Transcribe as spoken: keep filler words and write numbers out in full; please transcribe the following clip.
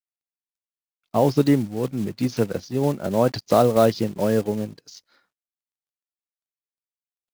Außerdem wurden mit dieser Version erneut zahlreiche Neuerungen des